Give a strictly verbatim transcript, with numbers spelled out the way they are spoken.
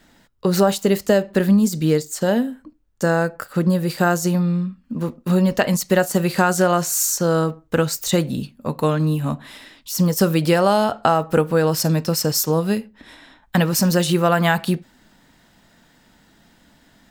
Obzvlášť tedy v té první sbírce, tak hodně vycházím, hodně ta inspirace vycházela z prostředí okolního. Že jsem něco viděla a propojilo se mi to se slovy, anebo jsem zažívala nějaký